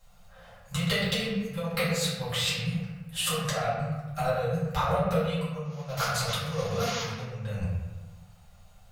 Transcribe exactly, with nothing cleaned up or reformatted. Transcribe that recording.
Detective Byomkesh बक्सि सुल्तान आरो भारत बायदि गुबुन मुंदांखा सावथुनफोरावबो नुनो मोनदों।